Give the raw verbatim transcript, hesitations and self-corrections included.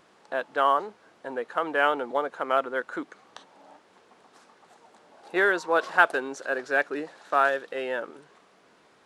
at dawn, and they come down and want to come out of their coop. Here is what happens at exactly five A M